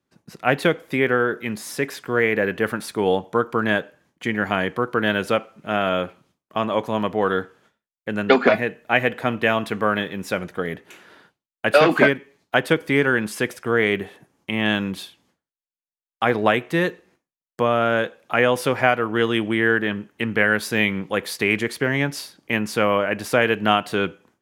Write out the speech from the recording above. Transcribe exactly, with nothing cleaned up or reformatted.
I took theater in sixth grade at a different school, Burke-Burnett Junior High. Burke-Burnett is up uh, on the Oklahoma border, and then okay. I had I had come down to Burnett in seventh grade. I took okay. theater, I took theater in sixth grade, and I liked it, but I also had a really weird and embarrassing like stage experience, and so I decided not to